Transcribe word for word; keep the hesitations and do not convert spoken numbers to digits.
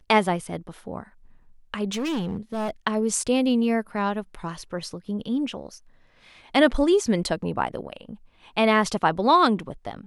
As I said before, I dreamed that I was standing near a crowd of prosperous-looking angels, and a policeman took me by the wing and asked if I belonged with them.